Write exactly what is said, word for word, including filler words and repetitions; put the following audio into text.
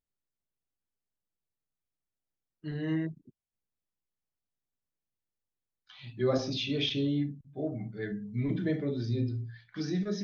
Hum, eu assisti, achei pô, é, muito bem produzido. Inclusive,